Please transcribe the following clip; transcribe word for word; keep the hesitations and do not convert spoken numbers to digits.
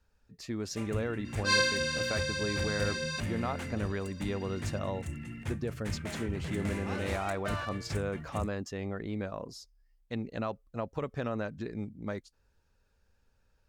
to a singularity point effectively, where you're not going to really be able to tell the difference between a human and an A I when it comes to commenting or emails. And and I'll and I'll put a pin on that in my